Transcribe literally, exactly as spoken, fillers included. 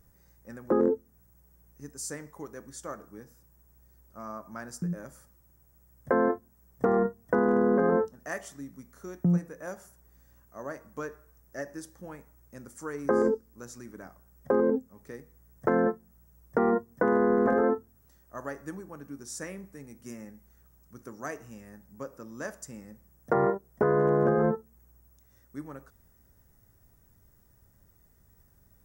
And then we hit the same chord that we started with, uh, minus the F. And actually, we could play the F, all right? But at this point in the phrase, let's leave it out, okay? All right, then we want to do the same thing again with the right hand, but the left hand, we want to